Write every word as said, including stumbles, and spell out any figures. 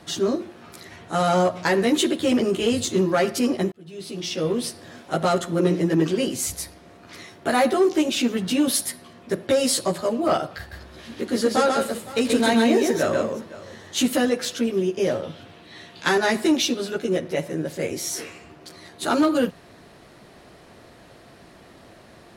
Uh, and then she became engaged in writing and producing shows about women in the Middle East. But I don't think she reduced the pace of her work, because about, about eight or nine, nine years, years ago, ago, she fell extremely ill. And I think she was looking at death in the face. So I'm not going to